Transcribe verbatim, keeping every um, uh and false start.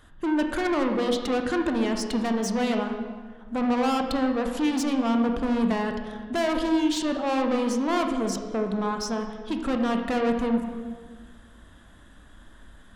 whom the colonel wished to accompany us to Venezuela, the mulatto refusing on the plea that, though he should always love his old massa, he could not go with him